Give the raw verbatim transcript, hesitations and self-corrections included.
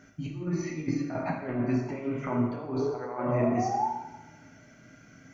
Ulysses' apparent disdain from those around him is